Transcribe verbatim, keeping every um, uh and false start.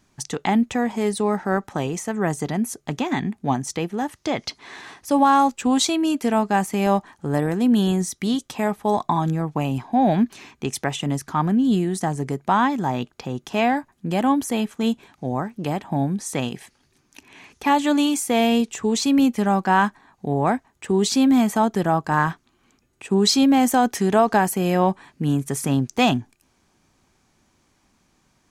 to enter his or her place of residence again once they've left it. So while 조심히 들어가세요 literally means be careful on your way home, the expression is commonly used as a goodbye like take care, get home safely, or get home safe. Casually say 조심히 들어가 or 조심해서 들어가. 조심해서 들어가세요 means the same thing.